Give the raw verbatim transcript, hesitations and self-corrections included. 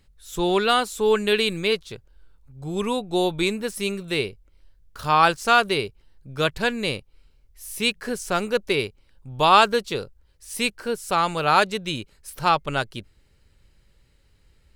सोलां सौ नड़िनुएं च गुरु गोबिंद सिंह दे खालसा दे गठन ने सिक्ख संघ ते बाद इच सिक्ख सामराज दी स्थापना कीती।